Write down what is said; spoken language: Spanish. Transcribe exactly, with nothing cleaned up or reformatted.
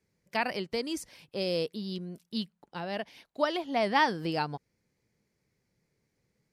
el tenis eh, y, y, a ver, ¿cuál es la edad, digamos?